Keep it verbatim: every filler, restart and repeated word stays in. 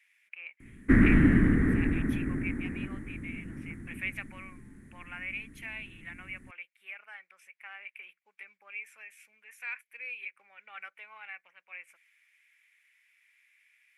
que el, el chico que es mi amigo tiene, no sé, preferencia por, por la derecha y la novia por la izquierda, entonces cada vez que discuten por eso es un desastre y es como, no, no tengo ganas de pasar por eso.